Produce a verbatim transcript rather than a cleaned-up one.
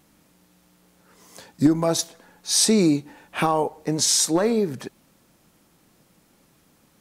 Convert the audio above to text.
You must see how enslaved